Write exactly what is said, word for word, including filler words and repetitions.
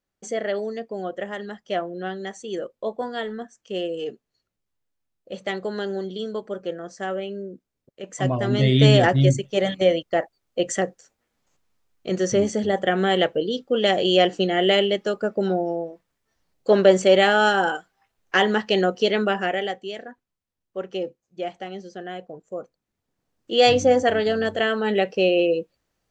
se reúne con otras almas que aún no han nacido o con almas que están como en un limbo porque no saben exactamente a qué se quieren dedicar. Exacto. Entonces esa es la trama de la película y al final a él le toca como convencer a almas que no quieren bajar a la tierra porque ya están en su zona de confort. Y ahí se desarrolla una trama en la que